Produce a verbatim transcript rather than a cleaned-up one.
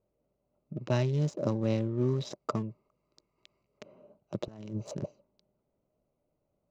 Buyers aware rules appliances.